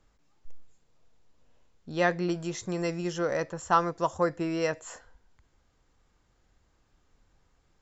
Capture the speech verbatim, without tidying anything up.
я глядишь ненавижу это самый плохой певец